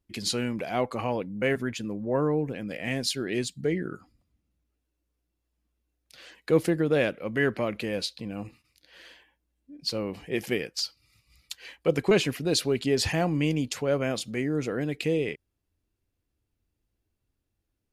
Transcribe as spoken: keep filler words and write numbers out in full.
consumed alcoholic beverage in the world, and the answer is beer. Go figure that. A beer podcast, you know. So it fits. But the question for this week is, how many twelve-ounce beers are in a keg?